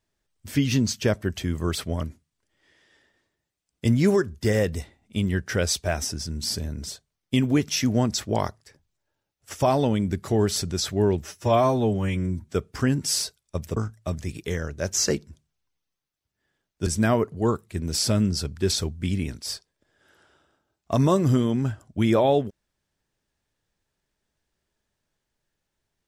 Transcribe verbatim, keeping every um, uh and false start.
Ephesians chapter two, verse one. And you were dead in your trespasses and sins, in which you once walked, following the course of this world, following the prince of the of the air. That's Satan. That is now at work in the sons of disobedience, among whom we all